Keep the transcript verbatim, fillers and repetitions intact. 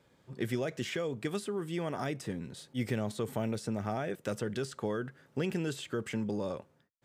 If you like the show, give us a review on iTunes. You can also find us in the Hive, that's our Discord, link in the description below.